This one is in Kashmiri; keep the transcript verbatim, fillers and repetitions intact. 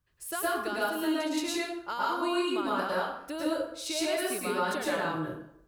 سَتھ گاسہٕ لَنجہِ چھِ آہوئی ماتا تہٕ شیرَس یِوان چڑاونہٕ۔